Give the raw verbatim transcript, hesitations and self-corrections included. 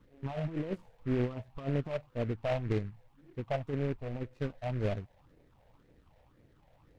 Nonetheless, he was permitted for the time being to continue to lecture and write.